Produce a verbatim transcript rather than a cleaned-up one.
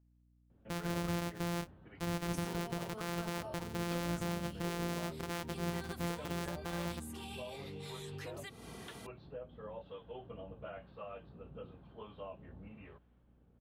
Footsteps are also open on the back side so that it doesn't close off your media.